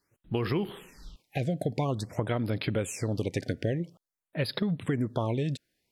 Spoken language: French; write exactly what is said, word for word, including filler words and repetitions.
Bonjour. Avant qu'on parle du programme d'incubation de la Technopole, est-ce que vous pouvez nous parler